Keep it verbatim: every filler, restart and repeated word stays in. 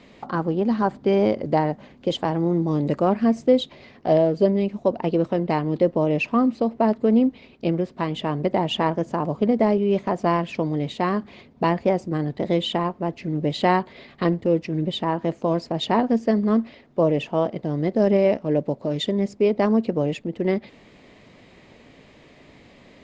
اوایل هفته در کشورمون ماندگار هستش. ضمن اینکه خب اگه بخوایم در مورد بارش ها هم صحبت کنیم، امروز پنجشنبه در شرق سواحل دریای خزر شمال شرق، برخی از مناطق شرق و جنوب شرق، همینطور جنوب شرق فارس و شرق سمنان بارش ها ادامه داره. حالا با کاهش نسبی دما که بارش میتونه